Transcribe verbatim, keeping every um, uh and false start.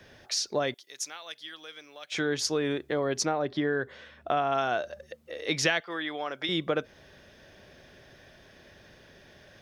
Like, it's not like you're living luxuriously, or it's not like you're uh, exactly where you want to be, but